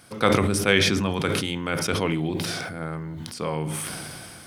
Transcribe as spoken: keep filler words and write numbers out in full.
Trochę staje się znowu taki M F C Hollywood, co w